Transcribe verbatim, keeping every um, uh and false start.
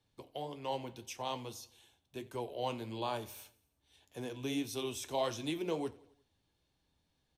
Go on and on with the traumas that go on in life. And it leaves those scars. And even though we're